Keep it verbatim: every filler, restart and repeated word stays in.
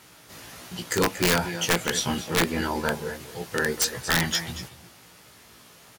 The Copiah-Jefferson Regional Library operates a branch in